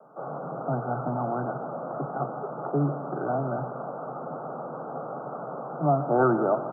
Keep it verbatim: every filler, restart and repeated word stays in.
Guarda che una way to pick up the piece, right there. Come on. There we go.